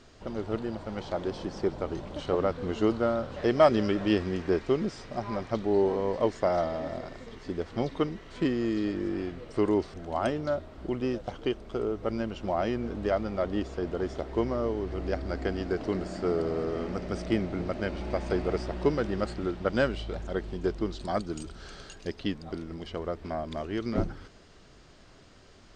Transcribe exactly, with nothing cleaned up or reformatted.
كما يظهر لي ما فماش علاش يصير تغيير، الشاورات موجوده، اي معني به نداء تونس، احنا نحبوا اوسع ائتلاف ممكن في ظروف معينه ولتحقيق برنامج معين اللي اعلن عليه السيد رئيس الحكومه، واللي احنا كنداء تونس متمسكين بالبرنامج بتاع السيد رئيس الحكومه اللي يمثل البرنامج حركه نداء تونس معدل اكيد بالمشاورات مع مع غيرنا.